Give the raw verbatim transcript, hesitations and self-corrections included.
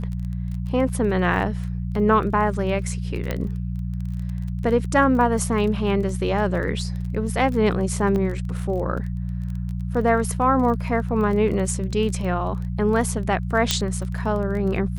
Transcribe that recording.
handsome enough, and not badly executed. But if done by the same hand as the others, it was evidently some years before, for there was far more careful minuteness of detail and less of that freshness of coloring and